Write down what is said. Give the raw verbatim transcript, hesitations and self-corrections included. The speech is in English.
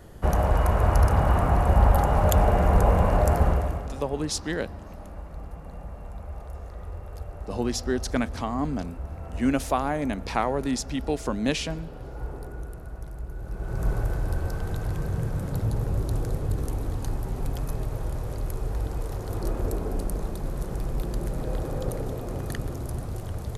The Holy Spirit. The Holy Spirit's going to come and unify and empower these people for mission.